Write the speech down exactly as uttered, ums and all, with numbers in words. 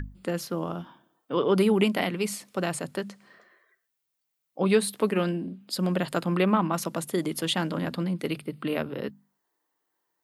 Det så, och det gjorde inte Elvis på det sättet. Och just på grund, som hon berättade, att hon blev mamma så pass tidigt, så kände hon att hon inte riktigt blev